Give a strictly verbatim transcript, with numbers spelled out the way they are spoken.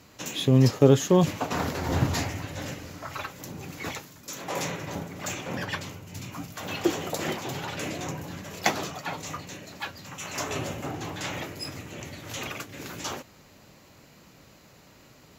Все у них хорошо.